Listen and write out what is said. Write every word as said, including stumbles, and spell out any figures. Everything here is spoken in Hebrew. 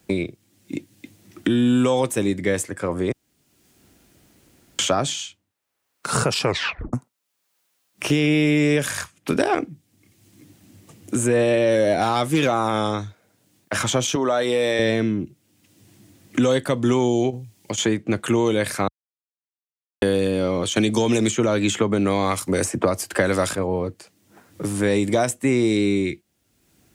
לא רוצה להתגייס לקרבי. חשש. חשש. כי, אתה יודע, זה האווירה, החשש שאולי אה, לא יקבלו, או שיתנקלו אליך, אה, או שאני אגרום למישהו להרגיש לא בנוח בסיטואציות כאלה ואחרות. והתגייסתי